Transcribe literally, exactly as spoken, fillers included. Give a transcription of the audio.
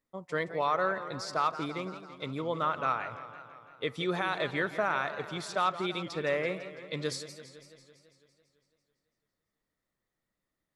drink water and stop eating, and you will not die. If you have, if you're fat, if you stopped eating today and just